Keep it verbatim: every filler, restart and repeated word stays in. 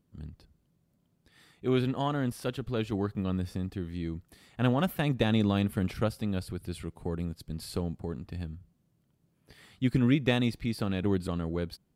It was an honor and such a pleasure working on this interview, and I want to thank Danny Lyon for entrusting us with this recording that's been so important to him. You can read Danny's piece on Edwards on our website.